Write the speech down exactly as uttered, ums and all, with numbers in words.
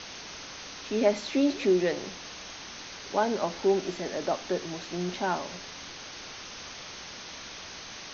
She has three children, one of whom is an adopted Muslim child.